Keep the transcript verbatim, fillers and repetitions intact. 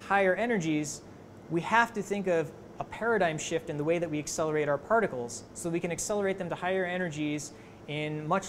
higher energies, we have to think of a paradigm shift in the way that we accelerate our particles, so we can accelerate them to higher energies in much